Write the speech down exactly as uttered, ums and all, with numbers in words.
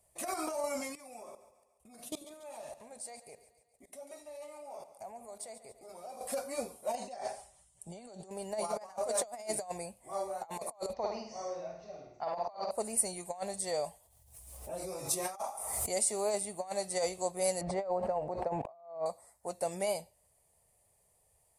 Come on with me, you want. I'm gonna keep you around. I'm gonna check it. You come in there, you want. I'm gonna go check it. I'm gonna uppercut you like that. You ain't gonna do me nothing. You better not put your hands on me. I'm gonna call the police. I'm gonna call the police and you going to jail. Are you going to jail? Yes, you is. You going to jail. You gonna be in the jail with them, with them, uh, with the men.